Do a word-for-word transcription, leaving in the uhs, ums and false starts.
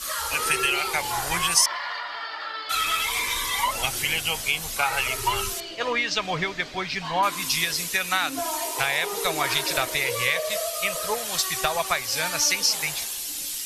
A Federal acabou de... A filha de alguém no carro ali, mano. Heloísa morreu depois de nove dias internada. Na época, um agente da P R F entrou no hospital à paisana sem se identificar.